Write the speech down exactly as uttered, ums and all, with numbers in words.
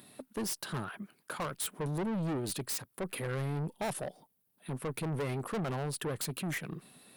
At this time, carts were little used except for carrying offal and for conveying criminals to execution.